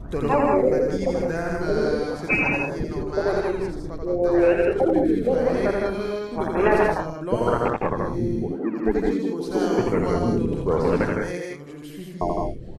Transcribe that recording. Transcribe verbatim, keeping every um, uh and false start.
tornò Badi madame cette maladie normale, c'est pas content, il faut faire tout le temps blanc, et peut-être que ça, on voit d'autres personnes avec, je me suis dit,